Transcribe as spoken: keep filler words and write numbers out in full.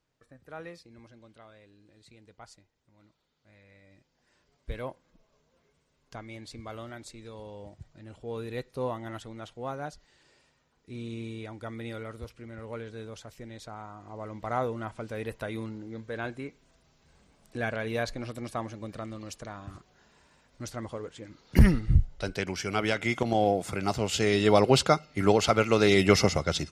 centrales y no hemos encontrado el, el siguiente pase. Bueno, eh, pero también sin balón han sido en el juego directo, han ganado segundas jugadas y aunque han venido los dos primeros goles de dos acciones a, a balón parado, una falta directa y un, y un penalti, la realidad es que nosotros no estábamos encontrando nuestra nuestra mejor versión. Tanta ilusión había aquí como frenazo se lleva al Huesca y luego saber lo de Josu Ochoa que ha sido.